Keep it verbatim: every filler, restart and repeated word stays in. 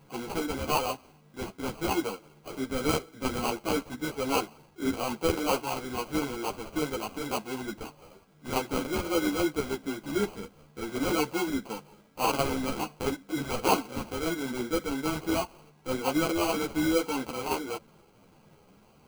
Comisión Delegada de Expresiones de interés de lealtad institucional y mantener la coordinación en la gestión de la hacienda pública. Y ante el riesgo evidente de que utilice el dinero público para la inversión en referéndum de independencia, el Gobierno ha decidido concederle